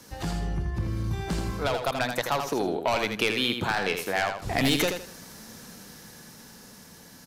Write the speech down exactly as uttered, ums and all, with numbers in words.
เรากำลังจะเข้าสู่ Orangery Palace แล้วอันนี้ก็